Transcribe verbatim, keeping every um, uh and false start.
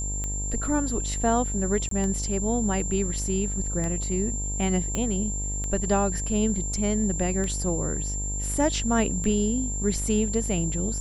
The crumbs which fell from the rich man's table might be received with gratitude, and if any, but the dogs came to tend the beggar's sores. Such might be received as angels,